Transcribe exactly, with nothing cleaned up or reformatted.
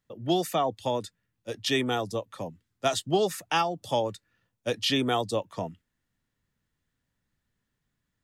at wolfowlpod at gmail dot com. That's wolfowlpod at gmail dot com.